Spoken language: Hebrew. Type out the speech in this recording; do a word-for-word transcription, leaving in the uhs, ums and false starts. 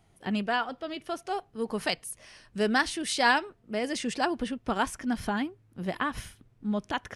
אני באה עוד פעם לתפוס אותו, והוא קופץ. ומשהו שם, באיזשהו שלב, הוא פשוט פרס כנפיים, ואף מוטט